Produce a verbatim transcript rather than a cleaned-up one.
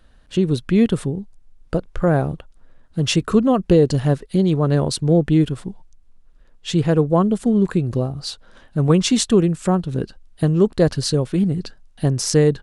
She was beautiful, but proud, and she could not bear to have anyone else more beautiful. She had a wonderful looking-glass, and when she stood in front of it and looked at herself in it, and said,